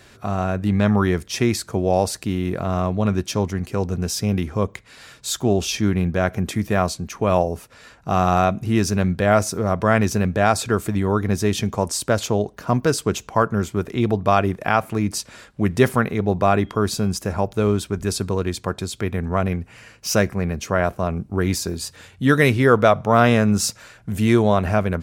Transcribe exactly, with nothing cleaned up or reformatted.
uh, the memory of Chase Kowalski, uh, one of the children killed in the Sandy Hook school shooting back in two thousand twelve. Uh, he is an ambassador. Uh, Brian is an ambassador for the organization called Special Compass, which partners with able-bodied athletes with different able-bodied persons to help those with disabilities participate in running, cycling, and triathlon races. You're going to hear about Brian's view on having a